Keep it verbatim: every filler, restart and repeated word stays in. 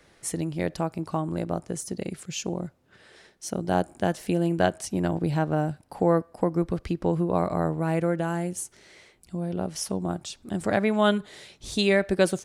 sitting here talking calmly about this today for sure. So that that feeling that, you know, we have a core core group of people who are our ride or dies, who I love so much. And for everyone here, because of